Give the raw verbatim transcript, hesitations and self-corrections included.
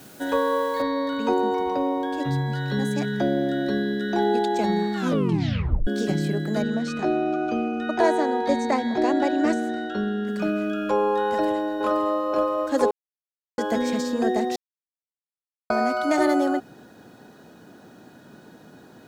プレゼントケーキもいりません。ゆきちゃんがはい息が白くなりました。お母さんのお手伝いも頑張ります。だからだからだから家族が写った写真を抱きしめ泣きながら眠って